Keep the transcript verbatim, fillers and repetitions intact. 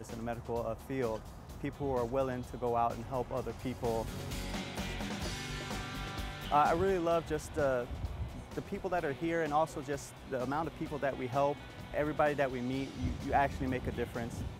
In the medical uh, field, people who are willing to go out and help other people. Uh, I really love just uh, the people that are here, and also just the amount of people that we help. Everybody that we meet, you, you actually make a difference.